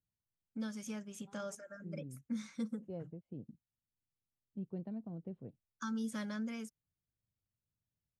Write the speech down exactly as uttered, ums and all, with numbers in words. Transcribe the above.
No sé si has visitado San Andrés. Sí, sí, a ese sí. Y cuéntame cómo te fue. A mí San Andrés